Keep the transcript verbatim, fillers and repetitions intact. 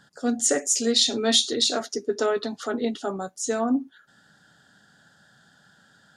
Grundsätzlich möchte ich auf die Bedeutung von Information